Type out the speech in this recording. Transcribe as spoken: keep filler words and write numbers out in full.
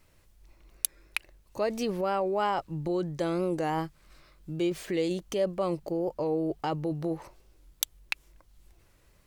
Côte d'Ivoire waa bodanga be fleur ike banko ou abobo.